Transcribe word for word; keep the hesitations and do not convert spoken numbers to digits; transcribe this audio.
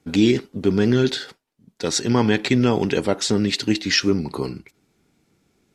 G bemängelt, dass immer mehr Kinder und Erwachsene nicht richtig schwimmen können.